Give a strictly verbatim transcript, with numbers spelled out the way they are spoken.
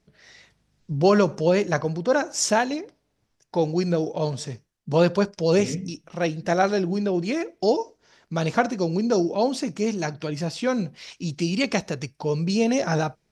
Vos lo podés, la computadora sale con Windows once. Vos después podés Sí. reinstalarle el Windows diez o manejarte con Windows once, que es la actualización, y te diría que hasta te conviene adaptar